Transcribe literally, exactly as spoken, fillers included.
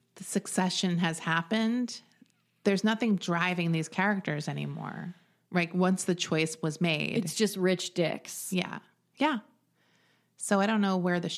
the succession has happened, there's nothing driving these characters anymore. Like once the choice was made. It's just rich dicks. Yeah. Yeah. So I don't know where the